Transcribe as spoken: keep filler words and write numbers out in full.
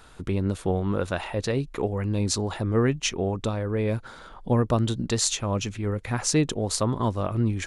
be in the form of a headache or a nasal hemorrhage or diarrhea or abundant discharge of uric acid or some other unusual